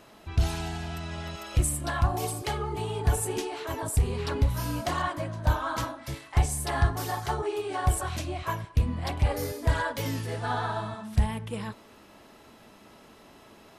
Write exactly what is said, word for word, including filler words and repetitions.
اسمعوا مني نصيحة نصيحة مفيدة عن الطعام، أجسامنا قوية صحيحة إن أكلنا بانتظام. فاكهة